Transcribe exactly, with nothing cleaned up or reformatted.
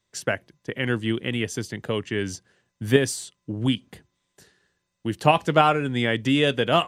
expect to interview any assistant coaches this week. We've talked about it in the idea that, oh,